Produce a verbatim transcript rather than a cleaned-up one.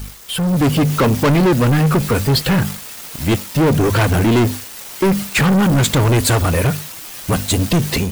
सौदेखि कम्पनीले बनाएको प्रतिष्ठा वित्तीय धोखाधडीले एक क्षणमा नष्ट हुनेछ भनेर म चिन्तित थिएँ।